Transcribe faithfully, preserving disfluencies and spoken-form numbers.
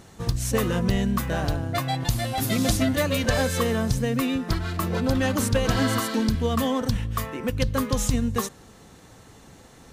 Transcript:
se lamenta. Dime si en realidad serás de mí o no me hago esperanzas con tu amor. Dime qué tanto sientes.